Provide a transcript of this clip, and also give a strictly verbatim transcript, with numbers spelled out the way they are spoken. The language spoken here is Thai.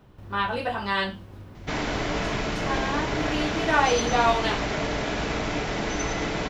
มาก็รีบไปทำงานนะพี่พี่ไรเราเนี่ย